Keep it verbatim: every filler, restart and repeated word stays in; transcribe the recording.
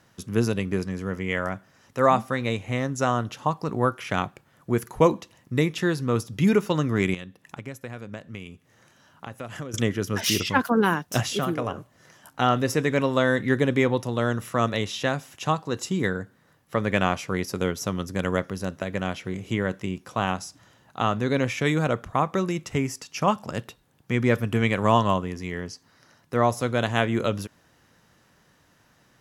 visiting Disney's Riviera, they're offering a hands-on chocolate workshop with, quote, nature's most beautiful ingredient. I guess they haven't met me. I thought I was nature's most a beautiful. Chocolate. A chocolate. Um, they said they're going to learn, you're going to be able to learn from a chef chocolatier from the ganachery. So there's someone's going to represent that ganachery here at the class. Um, they're going to show you how to properly taste chocolate. Maybe I've been doing it wrong all these years. They're also going to have you observe